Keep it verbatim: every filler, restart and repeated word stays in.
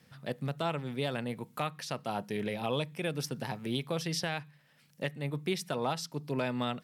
että mä tarvin vielä niinku kaksisataa tyyliä allekirjoitusta tähän viikon sisään, että niinku pistä lasku tulemaan